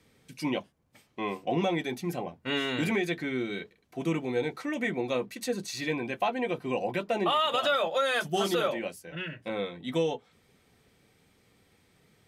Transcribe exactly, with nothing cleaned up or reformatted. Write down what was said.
집중력, 응, 엉망이 된 팀 상황. 음. 요즘에 이제 그 보도를 보면은 클럽이 뭔가 피치에서 지시를 했는데 파비뉴가 그걸 어겼다는 아 맞아요. 네, 두 번이나 들어왔어요. 음. 응, 이거